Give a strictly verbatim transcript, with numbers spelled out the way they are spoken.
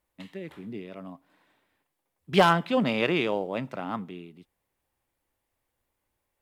e quindi erano bianchi o neri o entrambi.